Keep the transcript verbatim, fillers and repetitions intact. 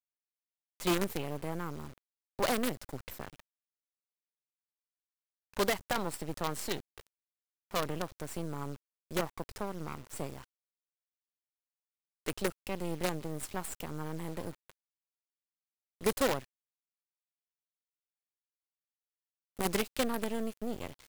Triumferade en annan, och ännu ett kort föll. På detta måste vi ta en sup, hörde Lotta sin man Jakob Tollman säga. Det kluckade i brännvinsflaskan när han hällde upp. Gutor! När drycken hade runnit ner